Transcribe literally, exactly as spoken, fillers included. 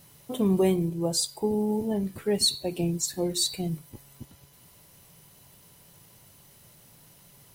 The autumn wind was cool and crisp against her skin.